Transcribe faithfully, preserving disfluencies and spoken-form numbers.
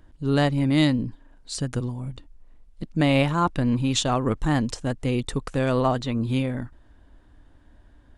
"Let him in," said the Lord. "It may happen he shall repent that they took their lodging here."